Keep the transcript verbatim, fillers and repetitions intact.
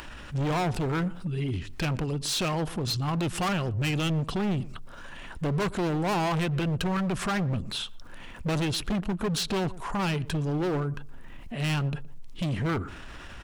The altar, the temple itself, was now defiled, made unclean. The book of the law had been torn to fragments, but his people could still cry to the Lord, and he heard.